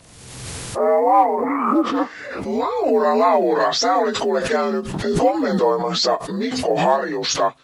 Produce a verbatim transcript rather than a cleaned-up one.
Laura, Laura, Laura, sä olit kuule käynyt kommentoimassa Mikko Harjusta